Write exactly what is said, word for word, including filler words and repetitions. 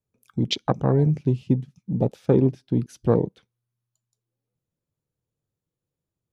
which apparently hit but failed to explode.